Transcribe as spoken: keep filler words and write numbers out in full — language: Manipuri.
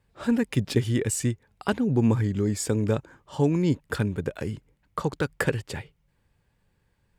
ꯍꯟꯗꯛꯀꯤ ꯆꯍꯤ ꯑꯁꯤ ꯑꯅꯧꯕ ꯃꯍꯩꯂꯣꯏꯁꯪꯗ ꯍꯧꯅꯤ ꯈꯟꯕꯗ ꯑꯩ ꯈꯧꯇꯛ ꯈꯔ ꯆꯥꯏ꯫